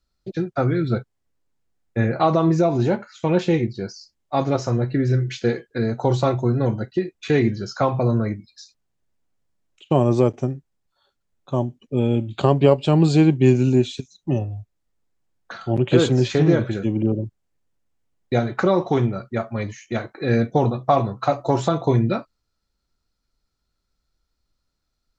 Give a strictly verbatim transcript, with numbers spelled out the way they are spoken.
için tabii uzak. E, adam bizi alacak. Sonra şeye gideceğiz. Adrasan'daki bizim işte e, korsan koyunun oradaki şeye gideceğiz. Kamp alanına gideceğiz. Sonra zaten kamp e, kamp yapacağımız yeri belirleştirdik mi yani? Onu Evet, şeyde kesinleştirmedik yapacağız. diye biliyorum. Yani kral koyununda yapmayı düşün. Yani e, pardon, pardon ka- korsan koyunda